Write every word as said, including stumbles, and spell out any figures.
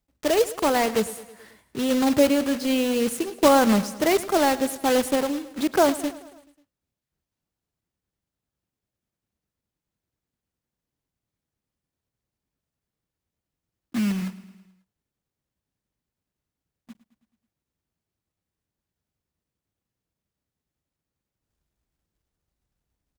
três colegas, e num período de cinco anos, três colegas faleceram de câncer. Hum.